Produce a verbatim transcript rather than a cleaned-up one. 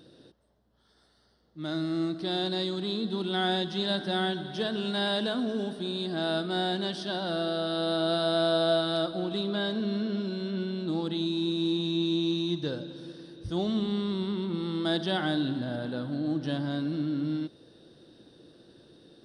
من كان يريد العاجلة عجلنا له فيها ما نشاء لمن نريد ثم جعلنا له جهنم